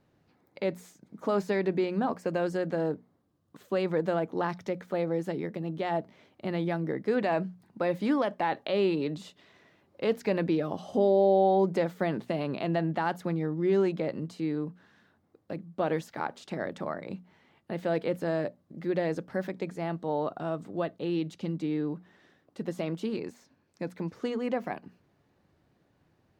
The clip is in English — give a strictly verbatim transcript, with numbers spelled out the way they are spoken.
it's closer to being milk. So those are the flavor, the like lactic flavors that you're going to get in a younger Gouda. But if you let that age, it's going to be a whole different thing. And then that's when you're really getting to like butterscotch territory. And I feel like it's a Gouda is a perfect example of what age can do to the same cheese. It's completely different.